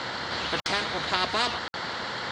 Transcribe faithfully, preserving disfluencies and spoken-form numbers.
The tent will pop up.